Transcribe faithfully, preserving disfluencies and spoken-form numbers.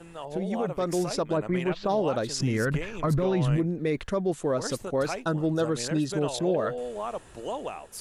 So you would bundle us up like we were solid, I sneered. Our bellies wouldn't make trouble for us, of course, and we'll never sneeze nor snore.